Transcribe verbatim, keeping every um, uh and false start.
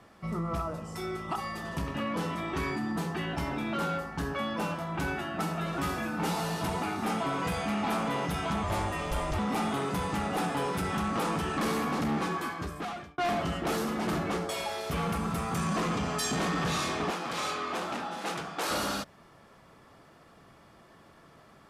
Morales.